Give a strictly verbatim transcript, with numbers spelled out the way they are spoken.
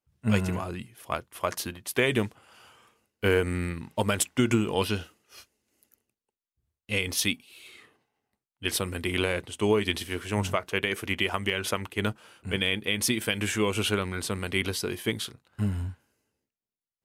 mm. rigtig meget i fra, fra et tidligt stadium. Øhm, og man støttede også A N C, Nelson Mandela er den store identifikationsfaktor mm. i dag, fordi det er ham, vi alle sammen kender. Mm. Men A N C fandtes jo også, selvom Nelson Mandela sad i fængsel. Mm.